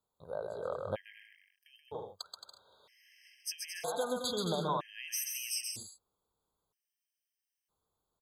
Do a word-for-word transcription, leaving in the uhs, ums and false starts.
That is zero. Cool. So we have them to memorize